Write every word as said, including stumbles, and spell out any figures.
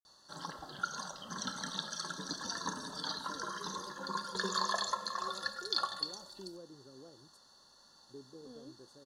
The last two weddings I went, they both mm. done the same.